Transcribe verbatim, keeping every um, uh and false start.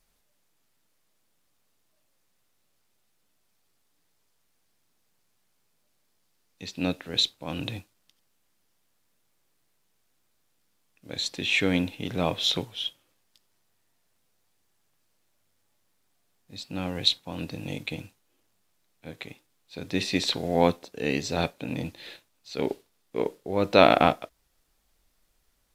It's not responding, but still showing healer of souls. It's not responding again. Okay, so this is what is happening. So what I